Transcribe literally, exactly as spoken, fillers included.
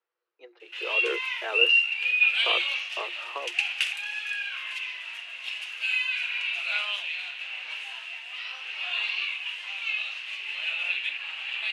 into the other Alice thoughts of home.